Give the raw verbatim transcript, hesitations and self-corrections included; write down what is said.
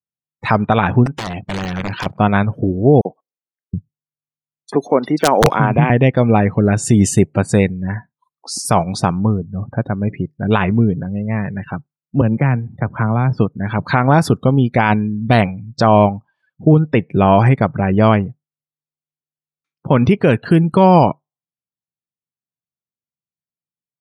ทำตลาดหุ้นแตกไปแล้วนะครับตอนนั้นโหทุกคนที่จอง โอ อาร์ ได้ได้กำไรคนละ สี่สิบเปอร์เซ็นต์ นะ สองถึงสามหมื่นเนาะถ้าจำไม่ผิดนะหลายหมื่นนะง่ายๆนะครับเหมือนกันกับครั้งล่าสุดนะครับครั้งล่าสุดก็มีการแบ่งจองหุ้นติดล้อให้กับรายย่อยผลที่เกิดขึ้นก็